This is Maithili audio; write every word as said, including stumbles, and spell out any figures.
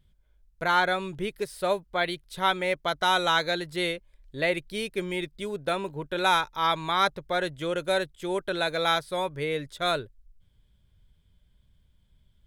प्रारम्भिक शव परीक्षामे पता लागल जे लड़िकीक मृत्यु दम घुटला आ माथ पर जोरगर चोट लगलासँ भेल छल।